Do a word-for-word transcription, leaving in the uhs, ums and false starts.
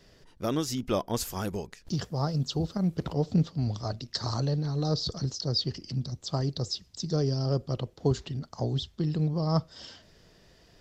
Werner Siebler aus Freiburg. Ich war insofern betroffen vom radikalen Erlass, als dass ich in der Zeit der siebziger Jahre bei der Post in Ausbildung war.